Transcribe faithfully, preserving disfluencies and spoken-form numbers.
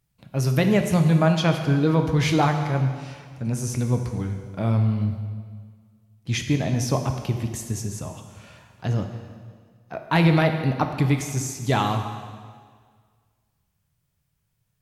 Also wenn jetzt noch eine Mannschaft Liverpool schlagen kann, dann ist es Liverpool. Ähm, die spielen eine so abgewichste Saison. Also allgemein ein abgewichstes Jahr.